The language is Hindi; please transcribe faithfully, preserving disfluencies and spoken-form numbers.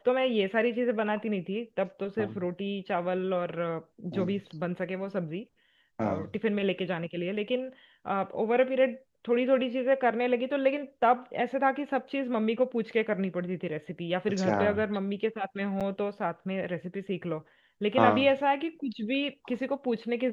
तो मैं ये सारी चीजें बनाती नहीं थी तब, तो सिर्फ हाँ रोटी चावल और अ, जो हाँ भी बन सके वो सब्जी हाँ टिफिन में लेके जाने के लिए। लेकिन ओवर अ पीरियड थोड़ी थोड़ी चीजें करने लगी तो, लेकिन तब ऐसे था कि सब चीज मम्मी को पूछ के करनी पड़ती थी रेसिपी, या फिर घर अच्छा पे अगर मम्मी के साथ में हो तो साथ में रेसिपी सीख लो। लेकिन अभी हाँ ऐसा है कि कुछ भी किसी को पूछने की